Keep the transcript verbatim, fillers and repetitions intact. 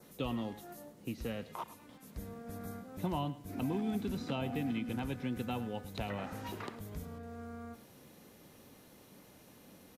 Donald, he said. Come on, I'll move you into the side bin and you can have a drink at that water tower.